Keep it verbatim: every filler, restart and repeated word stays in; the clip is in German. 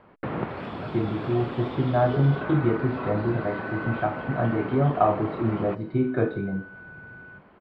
Im Beatrice-Gymnasium studierte Stanley Rechtswissenschaften an der Georg-August-Universität Göttingen.